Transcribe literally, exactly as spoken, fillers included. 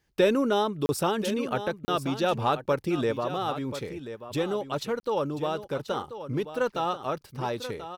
તેનું નામ દોસાંઝની અટકના બીજા ભાગ પરથી લેવામાં આવ્યું છે, જેનો અછડતો અનુવાદ કરતાં 'મિત્રતા' અર્થ થાય છે.